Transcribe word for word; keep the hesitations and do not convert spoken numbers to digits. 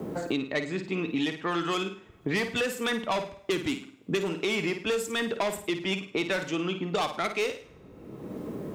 in existing electoral roll, replacement of epic। দেখুন এই replacement of epic এটার জন্যই কিন্তু আপনাকে